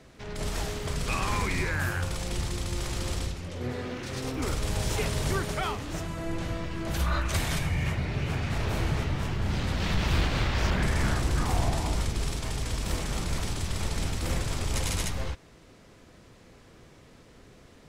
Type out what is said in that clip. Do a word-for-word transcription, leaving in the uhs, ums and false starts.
Oh yeah! Shit, here it comes!